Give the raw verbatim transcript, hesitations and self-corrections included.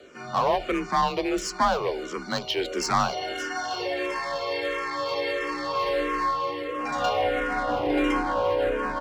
are often found in the spirals of nature's designs.